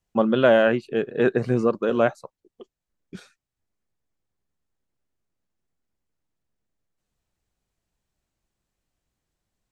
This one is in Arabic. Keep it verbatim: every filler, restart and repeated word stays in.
امال مين اللي هيعيش؟ ايه إيه- إيه الهزار ده؟ ايه اللي هيحصل؟